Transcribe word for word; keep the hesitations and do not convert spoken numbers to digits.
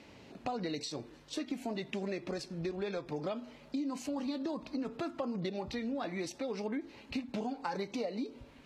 parle d'élection. Ceux qui font des tournées pour dérouler leur programme, ils ne font rien d'autre. Ils ne peuvent pas nous démontrer, nous, à l'U S P aujourd'hui, qu'ils pourront arrêter Ali